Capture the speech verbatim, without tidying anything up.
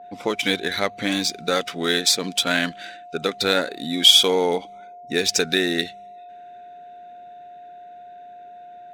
Unfortunately, it happens that way sometimes. The doctor you saw yesterday